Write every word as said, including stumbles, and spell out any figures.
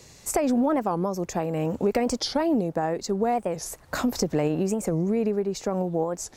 Stage one of our muzzle training, we're going to train Nubo to wear this comfortably using some really, really strong awards.